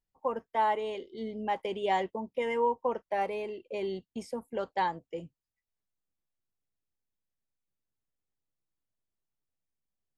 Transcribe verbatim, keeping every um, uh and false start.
cortar el, el material? ¿Con qué debo cortar el, el piso flotante?